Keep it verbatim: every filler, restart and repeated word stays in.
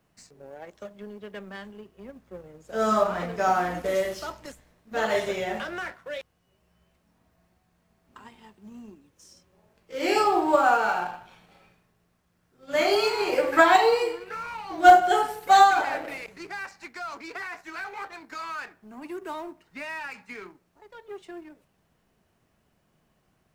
I thought you needed a manly influence. Oh my god, bitch. Stop this. Bad idea. I'm not crazy. I have needs. Ew! Lady, right? No! What the fuck? He has to go. He has to. I want him gone. No, you don't. Yeah, I do. I thought you showed your...